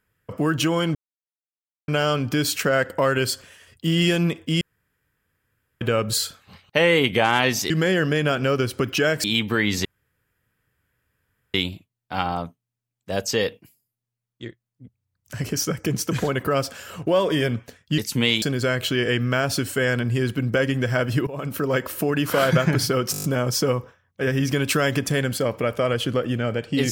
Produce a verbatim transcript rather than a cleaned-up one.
We're joined by renowned diss track artist Ian E. Dubs. Hey guys, you may or may not know this, but Jackson E-Breezy. Uh, that's it. You're, I guess that gets the point across. Well, Ian, you, it's me. Jackson is actually a massive fan, and he has been begging to have you on for like forty-five episodes now. So yeah, he's going to try and contain himself, but I thought I should let you know that he is